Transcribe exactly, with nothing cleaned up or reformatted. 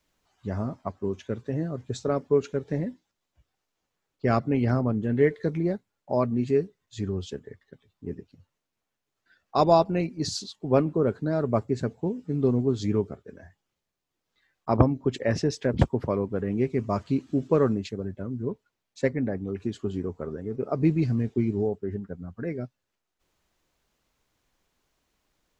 यहाँ अप्रोच करते हैं। और किस तरह अप्रोच करते हैं कि आपने यहाँ वन जनरेट कर लिया और नीचे जीरो जनरेट कर लिया। ये देखिए, अब आपने इस वन को रखना है और बाकी सबको, इन दोनों को जीरो कर देना है। अब हम कुछ ऐसे स्टेप्स को फॉलो करेंगे कि बाकी ऊपर और नीचे वाली टर्म जो सेकंड डायगोनल की, इसको जीरो कर देंगे। तो अभी भी हमें कोई रो ऑपरेशन करना पड़ेगा।